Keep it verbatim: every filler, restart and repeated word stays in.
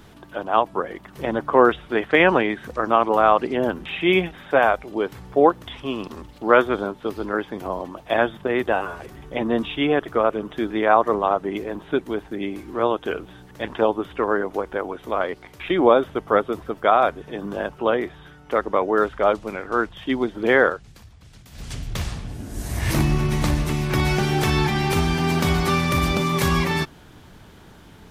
an outbreak. And of course, the families are not allowed in. She sat with fourteen residents of the nursing home as they died. And then she had to go out into the outer lobby and sit with the relatives and tell the story of what that was like. She was the presence of God in that place. Talk about where is God when it hurts. She was there.